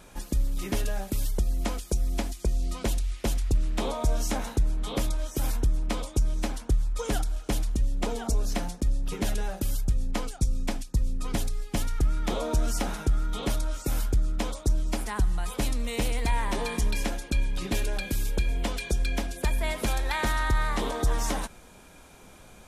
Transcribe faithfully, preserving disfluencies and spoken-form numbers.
Give it up. Osa, osa, osa, osa, give it up. Osa, osa, samba kimela. Osa, give it up. Sa se sola. Osa.